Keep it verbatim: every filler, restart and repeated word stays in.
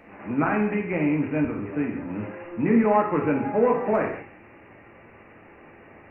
ninety games into the season, New York was in fourth place